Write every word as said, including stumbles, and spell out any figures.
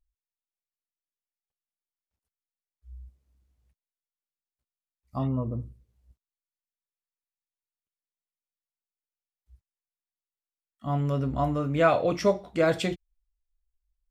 Anladım. Anladım, anladım. Ya o çok gerçek